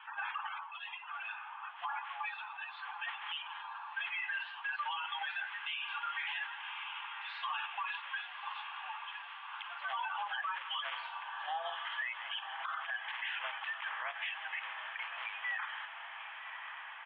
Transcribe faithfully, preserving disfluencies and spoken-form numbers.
white noise over there. So maybe, maybe there's, there's a lot of noise underneath, so that we can decide what is noise and what's important. That's well, all I think because all things that reflect the direction of human behavior